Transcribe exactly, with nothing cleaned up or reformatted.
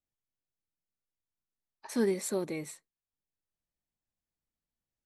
そうです、そうです。